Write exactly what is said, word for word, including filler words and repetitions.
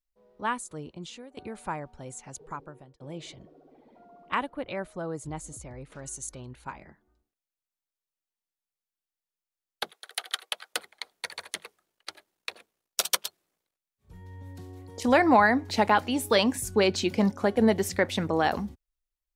Lastly, ensure that your fireplace has proper ventilation. Adequate airflow is necessary for a sustained fire. To learn more, check out these links, which you can click in the description below.